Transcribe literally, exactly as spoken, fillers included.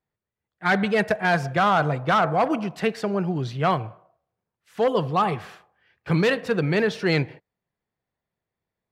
I began to ask God, like, God, why would you take someone who was young, full of life, committed to the ministry, and